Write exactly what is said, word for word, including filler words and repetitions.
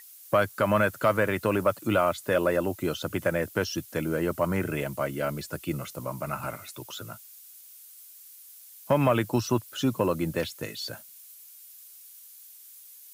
Vaikka monet kaverit olivat yläasteella ja lukiossa pitäneet pössyttelyä jopa mirrien paijaamista kiinnostavampana harrastuksena. Homma oli kussut psykologin testeissä.